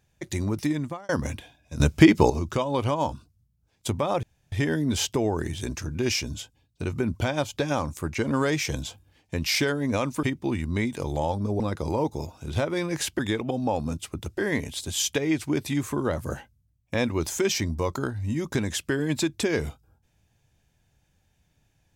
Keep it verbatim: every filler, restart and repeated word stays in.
connecting with the environment and the people who call it home. It's about hearing the stories and traditions that have been passed down for generations and sharing unforgettable people you meet along the way. Like a local is having unforgettable moments with the experience that stays with you forever. And with Fishing Booker, you can experience it too.